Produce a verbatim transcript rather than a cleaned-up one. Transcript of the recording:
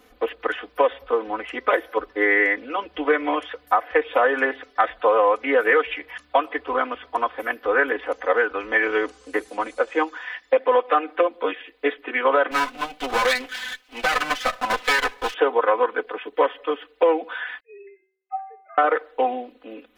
os presupostos municipais, porque non tuvemos acceso a eles hasta o día de hoxe. Onte tuvemos conocemento deles a través dos medios de, de comunicación e, polo tanto, pois este bigoberno non tuvo ben darnos a conocer o seu borrador de presupostos ou ou